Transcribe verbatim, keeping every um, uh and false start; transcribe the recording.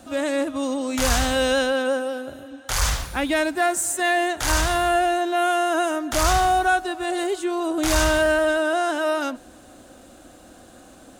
ببویم. اگر دست علم دارد بجویم،